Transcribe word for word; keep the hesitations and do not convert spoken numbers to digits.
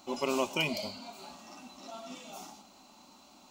Para los treinta.